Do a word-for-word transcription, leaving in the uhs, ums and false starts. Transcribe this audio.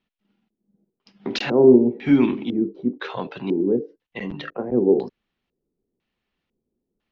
Tell me whom you keep company with, and I will